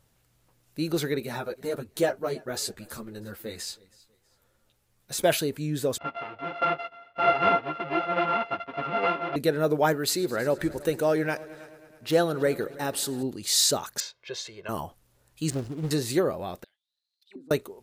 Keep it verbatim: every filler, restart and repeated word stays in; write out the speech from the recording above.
The Eagles are going to have a, they have a get-right recipe coming in their face, especially if you use those to get another wide receiver. I know people think, oh, you're not. Jalen Reagor absolutely sucks, just so you know. He's a zero out there. Like